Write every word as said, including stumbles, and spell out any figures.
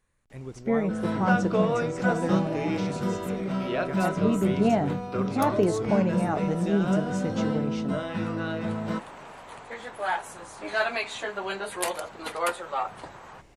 And with experience the consequences of their own actions. As we begin, Kathy is pointing out the needs of the situation. Here's your glasses. You got to make sure the windows rolled up and the doors are locked.